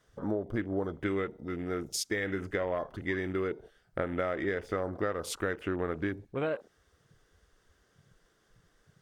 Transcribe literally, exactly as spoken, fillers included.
More people want to do it, then the standards go up to get into it. And, uh, yeah, so I'm glad I scraped through when I did. Well, that